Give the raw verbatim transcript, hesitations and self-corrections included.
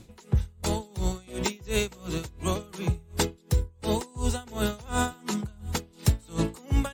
Oh, you deserve all the glory. Oh, za moyo wanga. So kumba